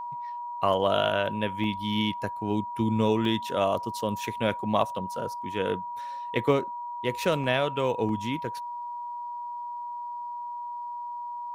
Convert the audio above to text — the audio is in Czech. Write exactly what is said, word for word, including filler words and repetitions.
ale nevidí takovou tu knowledge a to, co on všechno jako má v tom C S ku, že jako jak šel Neo do O G, tak